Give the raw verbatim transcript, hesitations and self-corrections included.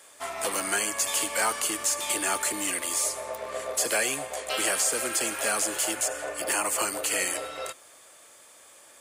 that were made to keep our kids in our communities. Today, we have seventeen thousand kids in out-of-home care.